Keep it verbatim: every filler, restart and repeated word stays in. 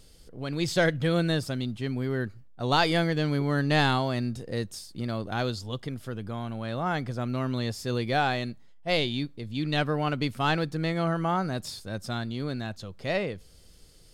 when we started doing this, I mean, Jim, we were a lot younger than we were now, and it's, you know, I was looking for the going away line because I'm normally a silly guy, and hey, you if you never want to be fine with Domingo Germán, that's that's on you, and that's okay. If